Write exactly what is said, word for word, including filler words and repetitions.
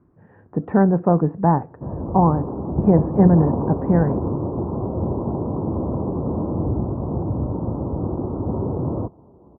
to turn the focus back on His imminent appearing.